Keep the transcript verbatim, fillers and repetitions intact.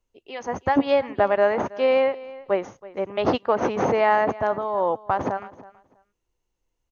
Y, y, o sea, está bien, la verdad es que, pues, en México sí se ha estado pasando